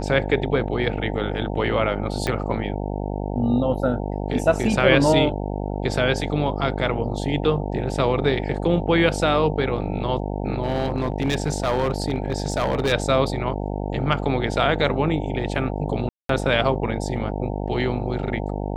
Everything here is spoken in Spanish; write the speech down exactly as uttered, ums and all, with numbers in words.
¿Sabes qué tipo de pollo es rico? El, el pollo árabe, no sé si lo has comido. No, o sea, Que, quizás que sí, sabe pero así, no. que sabe así como a carboncito, tiene el sabor de, es como un pollo asado, pero no, no, no tiene ese sabor, sin, ese sabor de asado, sino es más como que sabe a carbón y, y le echan como una salsa de ajo por encima. Es un pollo muy rico.